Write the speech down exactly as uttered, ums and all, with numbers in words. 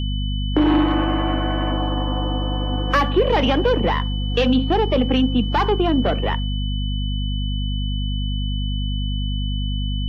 Aquí Radio Andorra, emisora del Principado de Andorra.